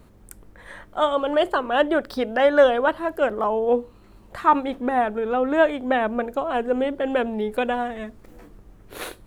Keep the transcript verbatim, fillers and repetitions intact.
เออมันไม่สามารถหยุดคิดได้เลยว่าถ้าเกิดเราทำอีกแบบหรือเราเลือกอีกแบบมันก็อาจจะไม่เป็นแบบนี้ก็ได้